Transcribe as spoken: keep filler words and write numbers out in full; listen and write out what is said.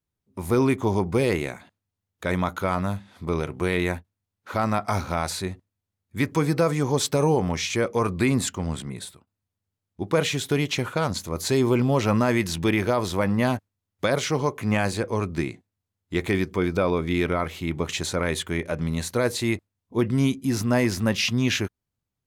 Великого бея, Каймакана, Белербея, хана Агаси, відповідав його старому, ще ординському змісту. У перші сторіччя ханства цей вельможа навіть зберігав звання першого князя Орди, яке відповідало в ієрархії бахчисарайської адміністрації одній із найзначніших